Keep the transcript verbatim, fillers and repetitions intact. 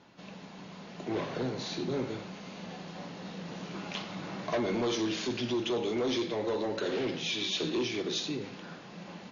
Ouais, c'est dingue. Ah, mais moi, je le fais tout autour de moi, j'étais encore dans le camion, je dis, ça y est, je vais rester.